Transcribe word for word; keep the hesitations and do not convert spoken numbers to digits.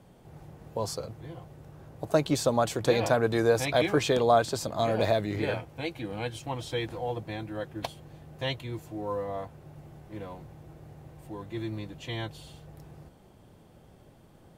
Well said. Yeah. Well, thank you so much for taking yeah. time to do this. Thank I you. appreciate it a lot. It's just an honor yeah. to have you here. Yeah, thank you. And I just want to say to all the band directors, thank you for, uh, you know, for giving me the chance